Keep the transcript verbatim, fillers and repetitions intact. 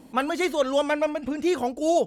มันไม่ใช่ส่วนรวมมันมันเป็นพื้นที่ของกู